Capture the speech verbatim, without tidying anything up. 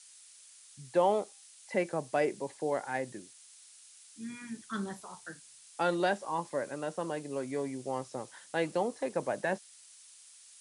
Don't take a bite before I do. Mm, unless offered. Unless offered, unless I'm like, "Yo, yo, you want some?" Like, don't take a bite. That's